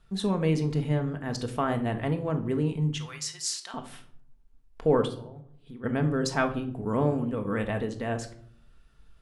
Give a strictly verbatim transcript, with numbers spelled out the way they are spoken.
so amazing to him as to find that anyone really enjoys his stuff. Poor soul, he remembers how he groaned over it at his desk.